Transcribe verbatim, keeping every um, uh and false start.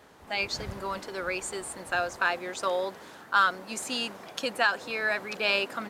I actually been going to the races since I was five years old. Um, you see kids out here every day coming